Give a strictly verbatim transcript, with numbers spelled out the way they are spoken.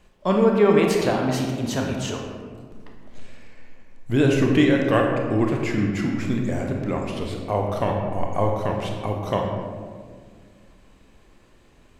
Og nu er Geomets klar med sit intermezzo. Ved at studere godt otteogtyve tusind ærteblomsters afkom og afkoms afkom,